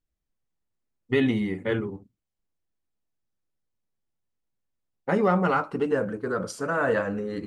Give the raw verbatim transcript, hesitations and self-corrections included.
بيلي حلو. ايوه يا عم، لعبت بيلي قبل كده، بس انا يعني